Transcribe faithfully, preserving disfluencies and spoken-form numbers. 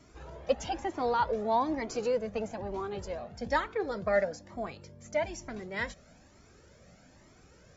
It takes us a lot longer to do the things that we want to do. To Doctor Lombardo's point, studies from the National